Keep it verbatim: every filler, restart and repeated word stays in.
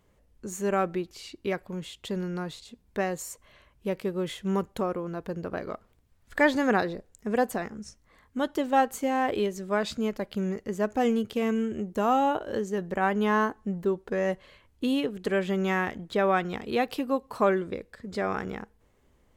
zrobić jakąś czynność bez jakiegoś motoru napędowego. W każdym razie, wracając, motywacja jest właśnie takim zapalnikiem do zebrania dupy i wdrożenia działania, jakiegokolwiek działania.